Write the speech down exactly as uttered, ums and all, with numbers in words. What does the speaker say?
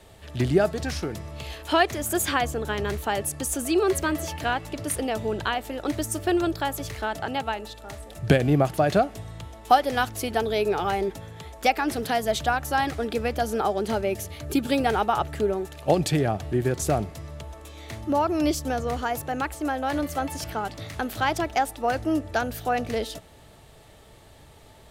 Lilia, bitteschön. Heute ist es heiß in Rheinland-Pfalz. Bis zu siebenundzwanzig Grad gibt es in der Hohen Eifel und bis zu fünfunddreißig Grad an der Weinstraße. Benny macht weiter. Heute Nacht zieht dann Regen ein. Der kann zum Teil sehr stark sein und Gewitter sind auch unterwegs. Die bringen dann aber Abkühlung. Und Thea, wie wird's dann? Morgen nicht mehr so heiß, bei maximal neunundzwanzig Grad. Am Freitag erst Wolken, dann freundlich.